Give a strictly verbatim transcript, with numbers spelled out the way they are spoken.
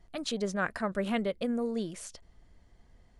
and she does not comprehend it in the least.